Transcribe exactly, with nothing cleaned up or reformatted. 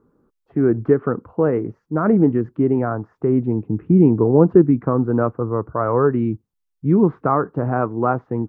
to a different place, not even just getting on stage and competing, but once it becomes enough of a priority, you will start to have less